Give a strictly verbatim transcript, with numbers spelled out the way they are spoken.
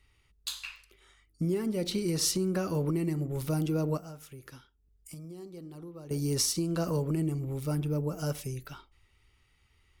Nnyanja ki esinga obunene mu buvanjuba bwa Africa? Ennyanja Nalubale y'esinga obunene mu buvanjuba bwa Africa.